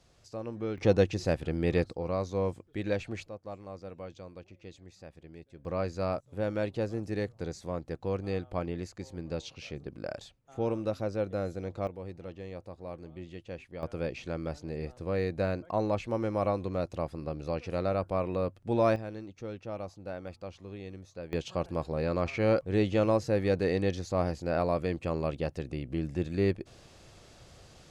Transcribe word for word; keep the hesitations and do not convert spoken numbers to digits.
Ermənistanın bu ölkədəki səfiri Meret Orazov, Birləşmiş Ştatların Azərbaycandakı keçmiş səfiri Matthew Brayza və mərkəzin direktoru Svante Kornel panelist qismində çıxış ediblər. Forumda Xəzər dənizinin karbohidrogen yataqlarının birgə kəşfiyyatı və işlənməsini ehtiva edən anlaşma memorandumu ətrafında müzakirələr aparılıb. Bu layihənin iki ölkə arasında əməkdaşlığı yeni müstəviyə çıxartmaqla yanaşı, regional səviyyədə enerji sahəsinə əlavə imkanlar gətirdiyi bildirilib.